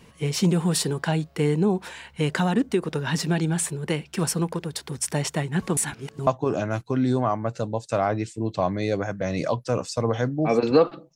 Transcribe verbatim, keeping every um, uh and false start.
診療報酬の改定の変わるっていうことが始まりますので、今日はそのことをちょっとお伝えしたいなと。باكل انا كل يوم عامه بفطر عادي فول وطعميه، بحب يعني اكتر افطار بحبه. بالظبط